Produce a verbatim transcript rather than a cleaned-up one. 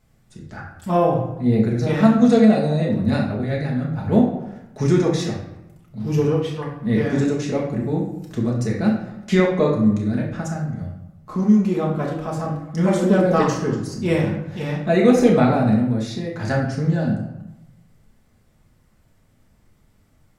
수 있다. 어. 예, 그래서 예. 항구적인 악영향이 뭐냐라고 이야기하면 바로 구조적 실업. 구조적 실업. 예, 예. 구조적 실업. 그리고 두 번째가 기업과 금융기관의 파산 위험. 금융기관까지 파산할 수 있다. 대출해 줬습니다. 예, 예. 아, 이것을 막아내는 것이 가장 중요한